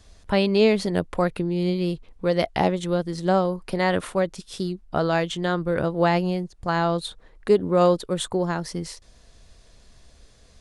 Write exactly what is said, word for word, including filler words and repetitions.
Pioneers in a poor community where the average wealth is low cannot afford to keep a large number of wagons, plows, good roads, or schoolhouses.